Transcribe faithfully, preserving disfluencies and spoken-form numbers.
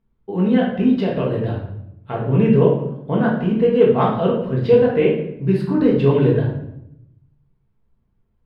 ᱩᱱᱤᱭᱟᱜ ᱛᱤ ᱪᱟᱴᱚᱜ ᱞᱮᱫᱟ ᱟᱨ ᱩᱱᱤ ᱫᱚ ᱚᱱᱟ ᱛᱤ ᱛᱮᱜᱮ ᱵᱟᱝ ᱟᱹᱨᱩᱵ ᱯᱷᱟᱨᱪᱟ ᱠᱟᱛᱮ ᱵᱤᱥᱠᱩᱴ ᱮ ᱡᱚᱢ ᱞᱮᱫᱟ ᱾